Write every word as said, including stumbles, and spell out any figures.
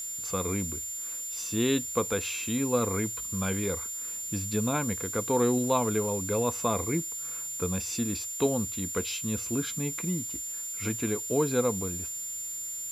рыбы. Сеть потащила рыб наверх. Из динамика, который улавливал голоса рыб, доносились тонкие, почти неслышные крики. Жители озера были